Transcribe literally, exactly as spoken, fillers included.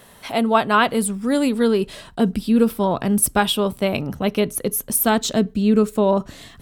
and whatnot is really, really a beautiful and special thing. Like it's it's such a beautiful